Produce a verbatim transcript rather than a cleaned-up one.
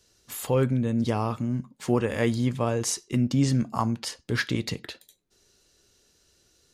folgenden Jahren wurde er jeweils in diesem Amt bestätigt.